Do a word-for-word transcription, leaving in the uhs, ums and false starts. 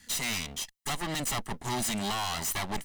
change. Governments are proposing laws that would